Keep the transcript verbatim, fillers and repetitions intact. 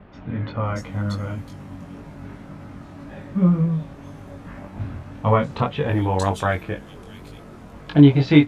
The entire caravan. I won't touch it anymore, I'll break it. And you can see